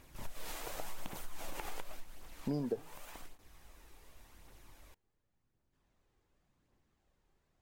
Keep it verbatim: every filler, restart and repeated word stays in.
مين ده؟